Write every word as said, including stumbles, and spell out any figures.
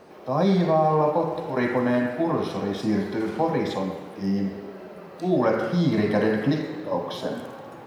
Taivaalla potkurikoneen kursori siirtyy horisonttiin. Kuulet hiirikäden klikkauksen.